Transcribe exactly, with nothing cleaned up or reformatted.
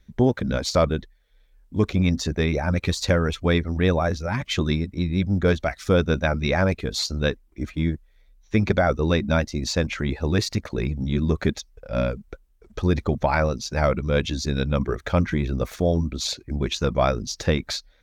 book, and I started looking into the anarchist terrorist wave and realized that actually it, it even goes back further than the anarchists, and that if you think about the late nineteenth century holistically, and you look at uh, political violence and how it emerges in a number of countries and the forms in which the violence takes,